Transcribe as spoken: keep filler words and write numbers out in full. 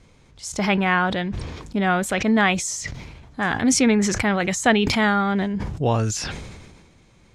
just to hang out. And, you know, it's like a nice, uh, I'm assuming this is kind of like a sunny town and... Was.